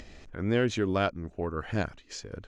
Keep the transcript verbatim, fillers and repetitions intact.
"And there's your Latin Quarter hat," he said.